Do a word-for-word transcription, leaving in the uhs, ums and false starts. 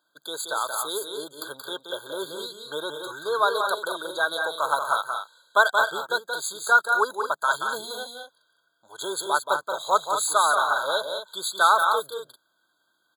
के स्टाफ से एक घंटे पहले ही मेरे धुलने वाले कपड़े ले जाने को कहा था, पर अभी तक किसी का कोई पता ही नहीं है। मुझे इस बात पर बहुत गुस्सा आ रहा है कि स्टाफ के